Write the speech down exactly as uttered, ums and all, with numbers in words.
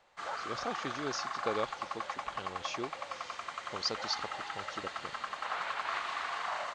C'est pour ça que je te dis aussi tout à l'heure qu'il faut que tu prennes un chiot. Comme ça tu seras plus tranquille après.